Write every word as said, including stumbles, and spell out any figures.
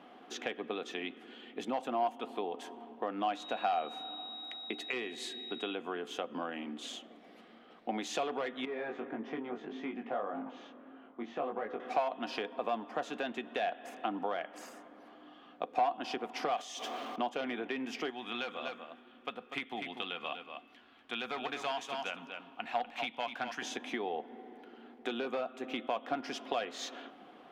This capability is not an afterthought or a nice-to-have. It is the delivery of submarines. When we celebrate years of continuous at-sea deterrence, we celebrate a partnership of unprecedented depth and breadth, a partnership of trust, not only that industry will deliver, but that people will deliver. Deliver what is asked of them and help keep our country secure. Deliver to keep our country's place